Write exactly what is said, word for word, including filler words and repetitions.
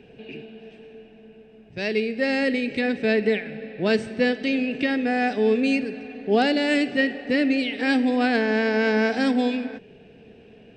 فلذلك فادع واستقم كما أمرت ولا تتبع أهواءهم